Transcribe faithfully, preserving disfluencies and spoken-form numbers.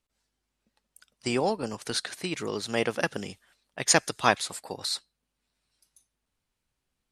The organ of this cathedral is made of ebony, except the pipes of course.